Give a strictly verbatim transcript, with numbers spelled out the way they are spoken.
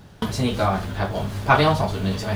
ไม่ใช่นิกรครับผมพักที่ห้องสองศูนย์หนึ่งใช่ไหม